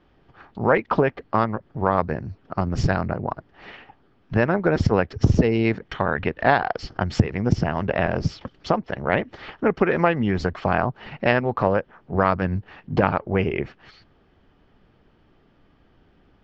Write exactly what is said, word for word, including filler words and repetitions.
right-click on Robin on the sound I want. Then I'm going to select Save Target As. I'm saving the sound as something, right? I'm going to put it in my music file, and we'll call it robin dot wave.